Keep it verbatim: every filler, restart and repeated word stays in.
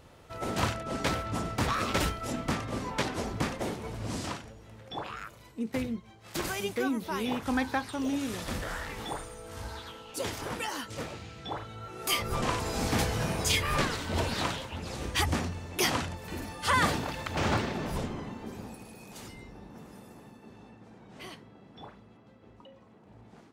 Entendi. Entendi. Como é que tá a família?